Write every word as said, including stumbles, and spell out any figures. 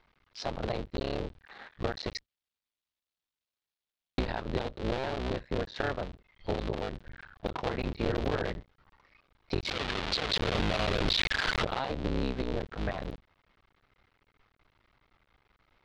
Psalm nineteen, verse six. You have dealt well with your servant, O Lord, according to your word. Teach me judgment and knowledge, for I believe in your command.